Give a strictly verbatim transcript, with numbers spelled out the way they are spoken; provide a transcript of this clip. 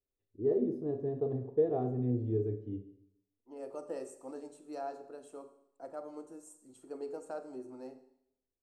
E é isso, né? Tô tentando recuperar as energias aqui. E acontece, quando a gente viaja pra show, acaba muitas, a gente fica meio cansado mesmo, né?